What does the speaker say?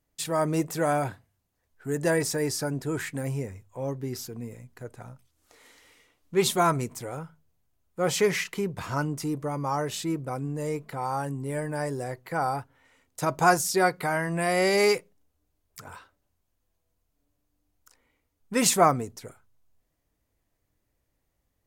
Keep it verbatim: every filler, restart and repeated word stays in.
Vishwamitra Hriday se santush nahi aur bhi suniye katha. Vishwamitra Vashisht ki bhanti brahmarshi banne ka nirnay lekha tapasya karne. Ah. Vishwamitra